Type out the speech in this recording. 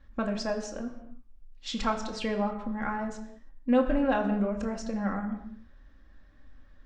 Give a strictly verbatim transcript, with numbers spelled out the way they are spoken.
Mother says so. She tossed a stray lock from her eyes, and opening the oven door thrust in her arm.